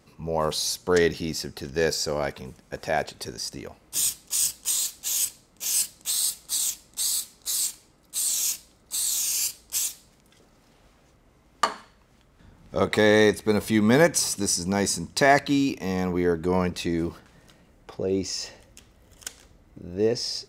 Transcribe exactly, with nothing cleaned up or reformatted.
more spray adhesive to this so I can attach it to the steel. Okay, it's been a few minutes. This is nice and tacky, and we are going to place this